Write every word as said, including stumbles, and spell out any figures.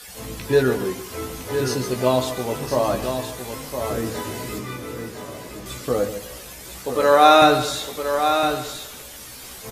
bitterly. This is the gospel of Christ. Gospel of Christ. Let's pray. Open our eyes. Open our eyes.